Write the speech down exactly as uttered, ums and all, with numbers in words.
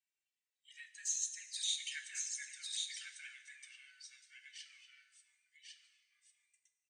Il est assisté du secrétaire d'État, secrétaire d'État aux affaires étrangères, fonds, échanges, fonds.